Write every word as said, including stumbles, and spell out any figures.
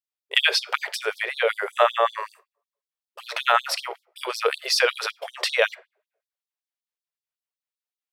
Yeah, so back to the video. Um, I was going to ask you, it was a, you said it was a Pontiac.